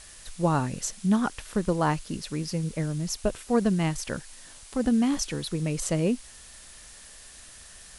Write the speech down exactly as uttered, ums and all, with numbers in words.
It's wise, not for the lackeys, resumed Aramis, but for the master. For the masters, we may say.